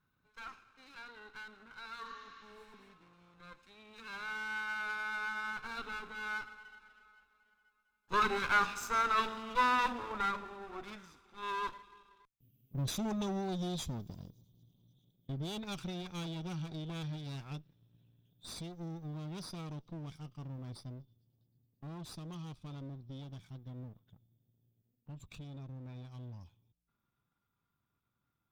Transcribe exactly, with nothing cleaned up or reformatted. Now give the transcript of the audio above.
تحتها الأنهار خالدين فيها أبدا قد أحسن الله له رزقا. رسول الله صدق إذن أخري آياتها إلهي يا عد سيئوا ويسارك وحق الرميسن وسمها فلا مبديد حق النورك قفكين رمي الله